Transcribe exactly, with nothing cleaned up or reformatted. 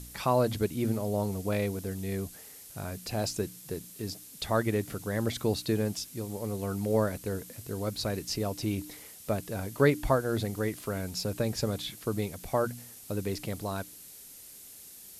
college, but even along the way with their new uh, test that, that is targeted for grammar school students. You'll want to learn more at their at their website at C L T. But uh, great partners and great friends. So thanks so much for being a part of the Basecamp Live.